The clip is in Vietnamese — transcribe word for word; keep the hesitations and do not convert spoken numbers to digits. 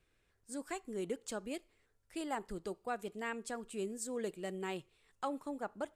Du khách người Đức cho biết, khi làm thủ tục qua Việt Nam trong chuyến du lịch lần này, ông không gặp bất